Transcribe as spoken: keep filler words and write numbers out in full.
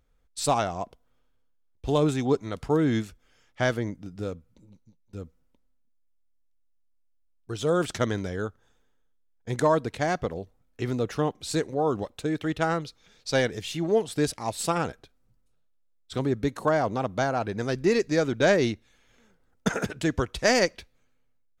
psyop. Pelosi wouldn't approve having the, the the reserves come in there and guard the Capitol, even though Trump sent word, what, two, three times, saying, if she wants this, I'll sign it. It's going to be a big crowd, not a bad idea. And they did it the other day to protect